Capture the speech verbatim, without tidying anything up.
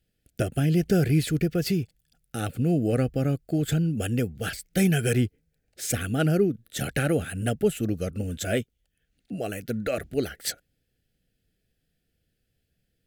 तपाईँले त रिस उठेपछि आफ्नो वरपर को छन् भन्ने वास्तै नगरी सामानहरू झटारो हान्न पो सुरु गर्नुहुन्छ है। मलाई त डर पो लाग्छ।